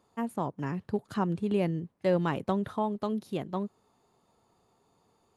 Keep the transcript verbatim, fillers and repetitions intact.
หน้าสอบนะทุกคำที่เรียนเจอใหม่ต้องท่องต้องเขียนต้อง